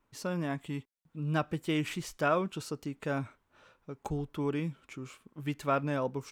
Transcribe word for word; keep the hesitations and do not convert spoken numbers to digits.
sa nejaký napätejší stav, čo sa týka kultúry, či už výtvarnej alebo